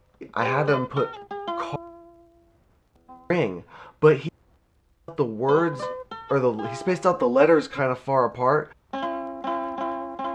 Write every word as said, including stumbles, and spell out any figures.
I had him put ring, but he the words or the he spaced out the letters kind of far apart.